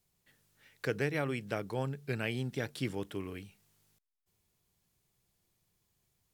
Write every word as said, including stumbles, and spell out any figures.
Căderea lui Dagon înaintea chivotului.